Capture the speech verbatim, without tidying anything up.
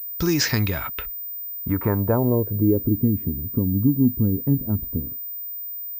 Please hang up. You can download the application from Google Play and App Store.